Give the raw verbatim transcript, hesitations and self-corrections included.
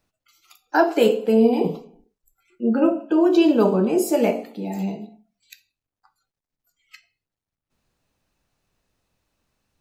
अब देखते हैं ग्रुप टू जिन लोगों ने सिलेक्ट किया है।